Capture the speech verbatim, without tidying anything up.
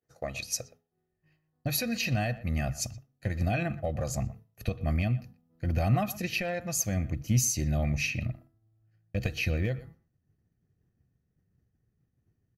кончится. Но все начинает меняться кардинальным образом в тот момент, когда она встречает на своем пути сильного мужчину. Этот человек